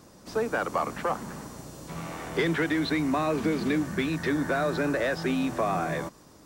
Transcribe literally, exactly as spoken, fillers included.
Say that about a truck. Introducing Mazda's new B two thousand S E five.